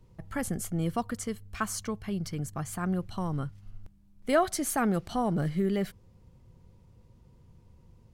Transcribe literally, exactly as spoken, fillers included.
their presence in the evocative pastoral paintings by Samuel Palmer. The artist Samuel Palmer, who lived